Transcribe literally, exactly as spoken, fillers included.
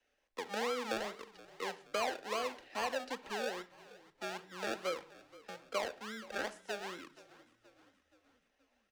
But more remember, if that light hadn't appeared, we'd never have gotten past the reef.